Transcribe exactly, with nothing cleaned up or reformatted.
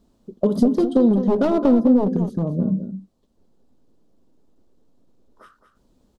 어, 진짜 좀 대단하다는 생각이 들었어, 나는.